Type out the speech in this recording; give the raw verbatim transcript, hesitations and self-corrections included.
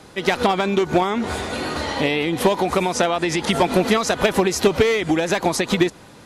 Les cartons à vingt-deux points. Et une fois qu'on commence à avoir des équipes en confiance, après il faut les stopper. Et Boulazac, on sait qu'il descend.